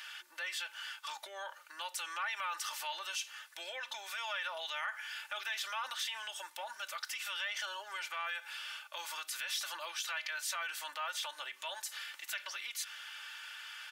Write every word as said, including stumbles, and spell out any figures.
deze record natte meimaand gevallen. Dus behoorlijke hoeveelheden al daar. En ook deze maandag zien we nog een band met actieve regen- en onweersbuien over het westen van Oostenrijk en het zuiden van Duitsland. Nou, die band die trekt nog iets